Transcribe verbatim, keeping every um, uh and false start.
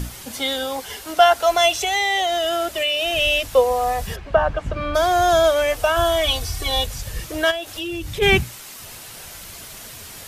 two, buckle my shoe, three, four, buckle some more, five, six, Nike kick.